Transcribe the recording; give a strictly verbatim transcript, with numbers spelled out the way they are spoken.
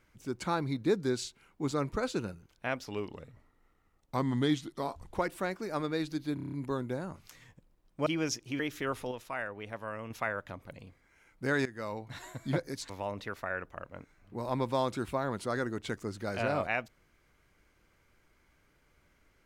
the time he did this was unprecedented. Absolutely. I'm amazed. Uh, quite frankly, I'm amazed it didn't burn down. Well, he was he was very fearful of fire. We have our own fire company. There you go. Yeah, it's a volunteer fire department. Well, I'm a volunteer fireman, so I got to go check those guys uh, out. Ab-